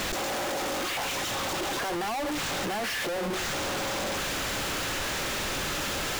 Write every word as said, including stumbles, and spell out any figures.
Канал наш дом.